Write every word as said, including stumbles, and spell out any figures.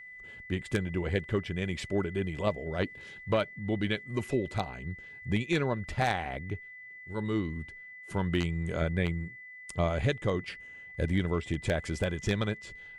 be extended to a head coach in any sport at any level, right? But will be the full time. The interim tag removed from being uh, named uh, head coach at the University of Texas, that it's imminent.